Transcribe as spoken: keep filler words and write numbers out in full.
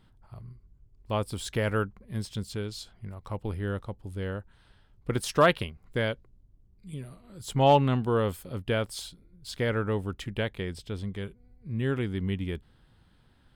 Um, lots of scattered instances, you know, a couple here, a couple there. But it's striking that, you know, a small number of, of deaths scattered over two decades doesn't get nearly the immediate